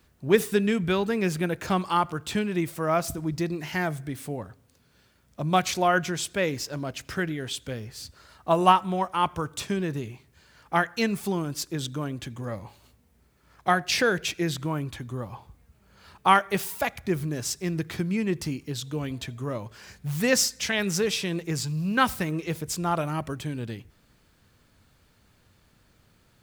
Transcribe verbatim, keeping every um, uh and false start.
With the new building is going to come opportunity for us that we didn't have before. A much larger space, a much prettier space, a lot more opportunity. Our influence is going to grow. Our church is going to grow. Our effectiveness in the community is going to grow. This transition is nothing if it's not an opportunity.